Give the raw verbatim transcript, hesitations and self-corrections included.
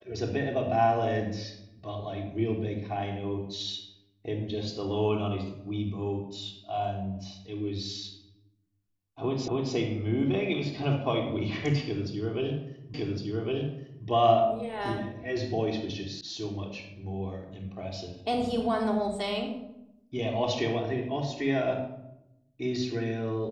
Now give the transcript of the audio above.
it was a bit of a ballad, but like real big high notes, him just alone on his wee boat, and it was, I would, I would say moving. It was kind of quite weird because it's Eurovision, because it's Eurovision, but yeah. his voice was just so much more impressive. And he won the whole thing? Yeah, Austria won. I think Austria, Israel,